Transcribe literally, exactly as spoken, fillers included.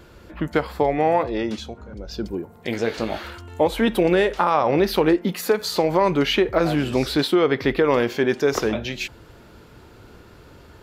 plus performants et ils sont quand même assez bruyants. Exactement. Ensuite, on est, ah, on est sur les X F cent vingt de chez Asus. Asus. Donc c'est ceux avec lesquels on avait fait les tests avec ouais. G Q.